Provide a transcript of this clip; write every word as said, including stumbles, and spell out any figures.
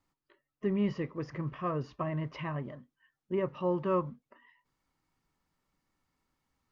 The music was composed by an Italian, Leopoldo